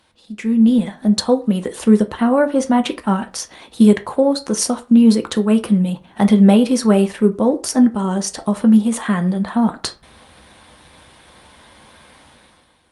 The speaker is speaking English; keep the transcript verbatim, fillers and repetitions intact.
He drew near and told me that through the power of his magic arts, he had caused the soft music to waken me and had made his way through bolts and bars to offer me his hand and heart.